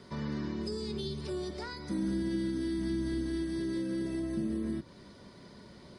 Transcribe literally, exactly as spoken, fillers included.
海深く